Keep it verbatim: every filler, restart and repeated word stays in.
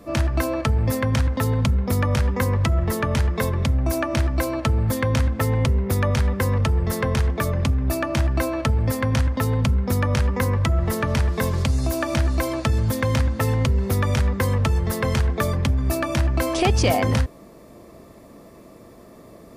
Kitchen.